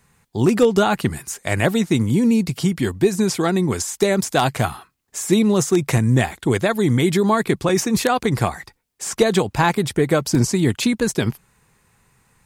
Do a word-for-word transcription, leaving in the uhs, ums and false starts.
Legal documents and everything you need to keep your business running with Stamps dot com. Seamlessly connect with every major marketplace and shopping cart. Schedule package pickups and see your cheapest and